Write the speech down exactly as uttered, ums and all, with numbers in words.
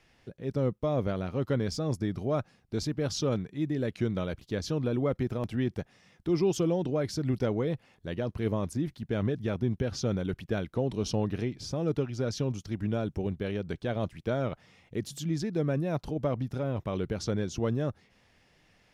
est un pas vers la reconnaissance des droits de ces personnes et des lacunes dans l'application de la loi P trente-huit. Toujours selon Droit Accès de l'Outaouais, la garde préventive qui permet de garder une personne à l'hôpital contre son gré sans l'autorisation du tribunal pour une période de quarante-huit heures est utilisée de manière trop arbitraire par le personnel soignant.